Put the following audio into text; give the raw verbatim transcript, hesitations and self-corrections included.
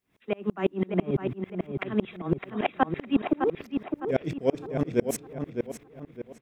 Schlägen bei Ihnen melden. Bei Ihnen melden. Kann ich sonst etwas für Sie tun? Ja, ich bräuchte